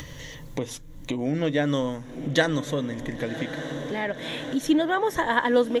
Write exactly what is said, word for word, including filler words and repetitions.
pues que uno ya no ya no son el que califica. Claro. Y si nos vamos a, a los